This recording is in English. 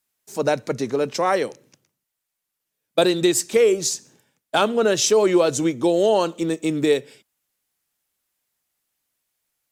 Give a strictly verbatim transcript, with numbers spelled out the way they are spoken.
for that particular trial. But in this case, I'm going to show you as we go on in, in the